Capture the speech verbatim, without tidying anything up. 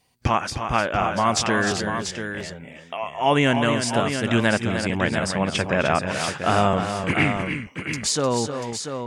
pot, pot, uh, monsters, monsters, and, and, and all the unknown all stuff. The, They're doing that at the museum right now, so I want to check that out. Um, um, so, so.